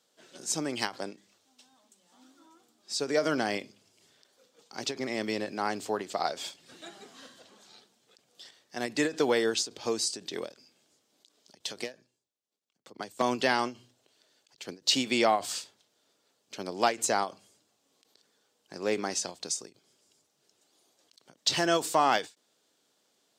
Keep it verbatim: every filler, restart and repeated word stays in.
something happened. So the other night, I took an Ambien at nine forty-five. And I did it the way you're supposed to do it. I took it, put my phone down, I turned the T V off, turned the lights out, I laid myself to sleep. About ten oh five,